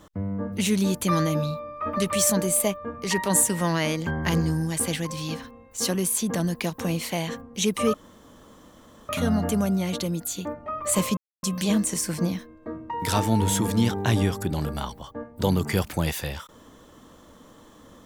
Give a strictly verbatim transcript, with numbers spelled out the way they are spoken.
Julie était mon amie. Depuis son décès, je pense souvent à elle, à nous, à sa joie de vivre. Sur le site dans nos cœurs point f r, j'ai pu écrire mon témoignage d'amitié. Ça fait du bien de se souvenir. Gravons nos souvenirs ailleurs que dans le marbre, dans nos cœurs point f r.